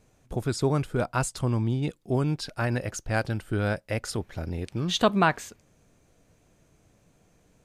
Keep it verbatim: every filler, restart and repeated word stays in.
Professorin für Astronomie und eine Expertin für Exoplaneten. Stopp, Max.